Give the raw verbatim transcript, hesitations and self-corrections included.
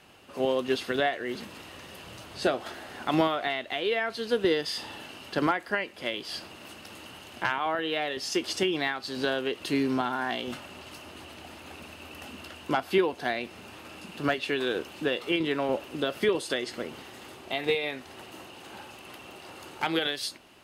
oil just for that reason. So I'm going to add eight ounces of this to my crankcase. I already added sixteen ounces of it to my my fuel tank to make sure that the engine oil, the fuel stays clean. And then I'm going to